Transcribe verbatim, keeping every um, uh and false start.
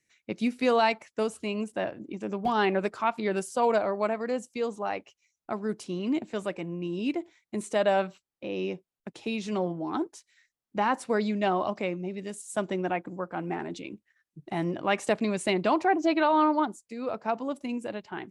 If you feel like those things, that either the wine or the coffee or the soda or whatever it is, feels like a routine, it feels like a need instead of a occasional want, that's where you know, okay, maybe this is something that I could work on managing. And like Stephanie was saying, don't try to take it all on at once. Do a couple of things at a time.